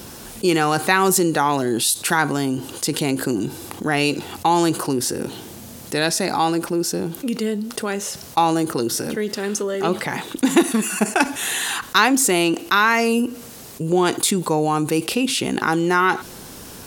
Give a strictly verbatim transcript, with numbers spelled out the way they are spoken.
you know, a thousand dollars traveling to Cancun, right? All inclusive. Did I say all inclusive? You did twice. All inclusive. Three times a lady. Okay. I'm saying I want to go on vacation. I'm not